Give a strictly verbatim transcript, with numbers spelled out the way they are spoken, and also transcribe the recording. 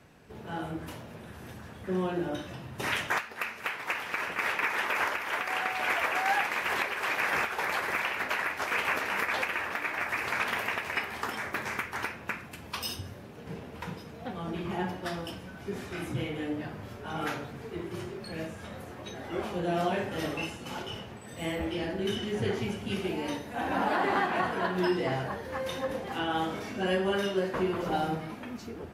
Um, come on up. On behalf of Sister David, um, fifty Press, with all our things. And yeah, Lisa said she's keeping it. I can do that. Um, but I want to let you. Um,